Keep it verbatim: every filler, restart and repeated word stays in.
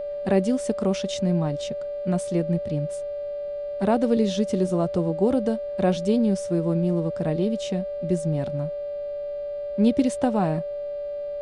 родился крошечный мальчик, наследный принц. Радовались жители Золотого города рождению своего милого королевича безмерно, не переставая.